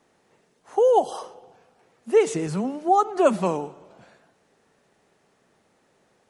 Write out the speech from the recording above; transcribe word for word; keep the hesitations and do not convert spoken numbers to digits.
Whew, this is wonderful.